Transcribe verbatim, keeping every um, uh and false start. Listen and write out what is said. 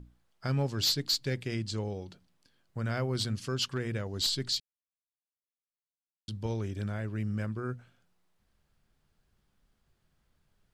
I'm over six decades old. When I was in first grade, I was six years bullied, and I remember